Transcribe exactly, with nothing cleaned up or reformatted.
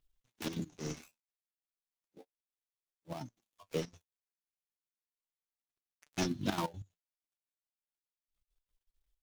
one. Okay. And now